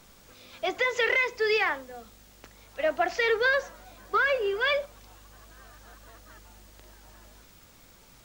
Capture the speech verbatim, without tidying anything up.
Estás reestudiando. Pero por ser vos, voy igual